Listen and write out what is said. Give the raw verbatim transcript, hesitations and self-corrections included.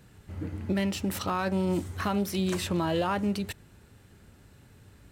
Menschen fragen, haben sie schon mal Ladendiebstahl